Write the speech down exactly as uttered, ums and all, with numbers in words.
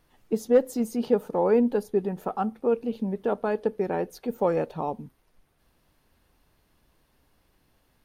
Es wird Sie sicher freuen, dass wir den verantwortlichen Mitarbeiter bereits gefeuert haben.